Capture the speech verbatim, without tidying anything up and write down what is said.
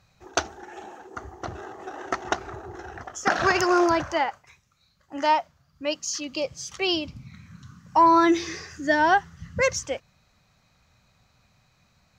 Start wiggling like that. And that makes you get speed on the ripstick.